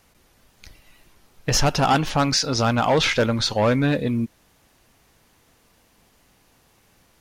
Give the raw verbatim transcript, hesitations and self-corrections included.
Es hatte anfangs seine Ausstellungsräume in